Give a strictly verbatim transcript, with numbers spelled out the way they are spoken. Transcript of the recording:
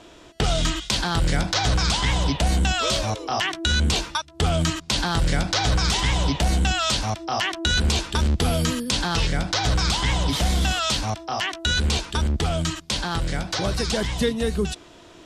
Um. Ja. Um. Ja. Um. Ja. Wacha chatenya